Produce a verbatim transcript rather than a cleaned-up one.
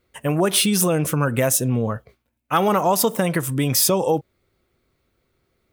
and what she's learned from her guests and more. I want to also thank her for being so open